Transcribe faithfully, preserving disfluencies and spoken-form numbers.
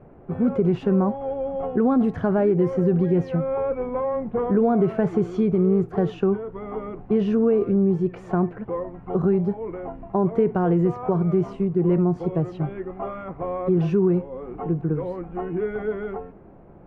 routes et les chemins, loin du travail et de ses obligations. Loin des facéties et des minstrels chauds, il jouait une musique simple, rude, hantée par les espoirs déçus de l'émancipation. Il jouait le blues.